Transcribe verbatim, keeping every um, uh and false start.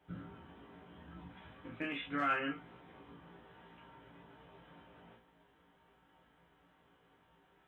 and finish drying.